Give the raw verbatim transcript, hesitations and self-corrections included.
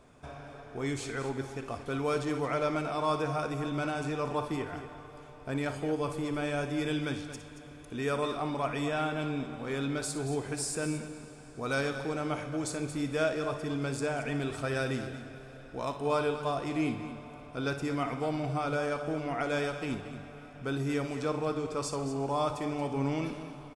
ويشعر بالثقة. فالواجب على من أراد هذه المنازل الرفيعة أن يخوض في ميادين المجد ليرى الأمر عياناً ويلمسه حساً، ولا يكون محبوساً في دائرة المزاعم الخيالية وأقوال القائلين التي معظمها لا يقوم على يقين، بل هي مجرد تصورات وظنون